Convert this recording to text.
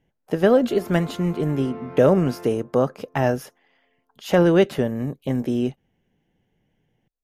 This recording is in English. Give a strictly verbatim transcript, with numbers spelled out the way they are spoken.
The village is mentioned in the Domesday Book as Cheluitun in the